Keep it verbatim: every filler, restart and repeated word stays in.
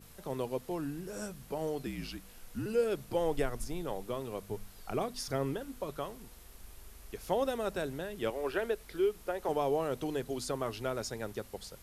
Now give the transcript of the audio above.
qu'on n'aura pas le bon D G, le bon gardien, là, on ne gagnera pas. Alors qu'ils ne se rendent même pas compte que fondamentalement, ils n'auront jamais de club tant qu'on va avoir un taux d'imposition marginale à cinquante-quatre pour cent.